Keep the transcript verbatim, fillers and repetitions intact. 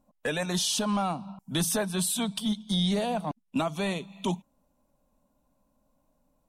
Elle est le chemin de celles et ceux qui, hier, n'avaient aucun